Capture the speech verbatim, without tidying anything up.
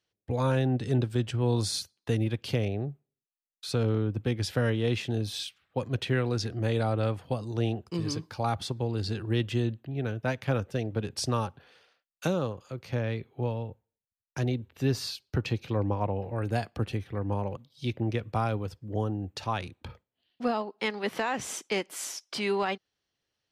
blind individuals, they need a cane. So the biggest variation is what material is it made out of? What length? Mm-hmm. Is it collapsible? Is it rigid? You know, that kind of thing. But it's not, oh, okay, well, I need this particular model or that particular model. You can get by with one type. Well, and with us, it's do I